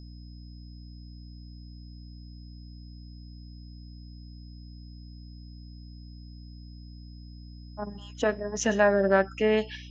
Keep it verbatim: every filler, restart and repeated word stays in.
Muchas gracias, la verdad que